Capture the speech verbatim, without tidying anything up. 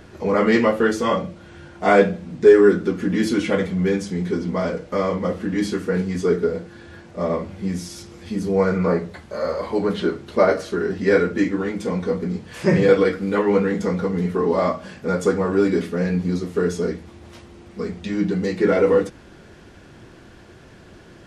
When I made my first song, I they were the producer was trying to convince me, because my um, my producer friend, he's like a um, he's he's won like a whole bunch of plaques for, he had a big ringtone company, and he had like the number one ringtone company for a while, and that's like my really good friend. He was the first like like dude to make it out of our